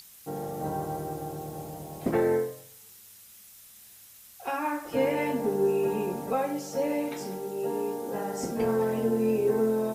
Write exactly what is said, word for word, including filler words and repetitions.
I can't believe what you said to me last night. We were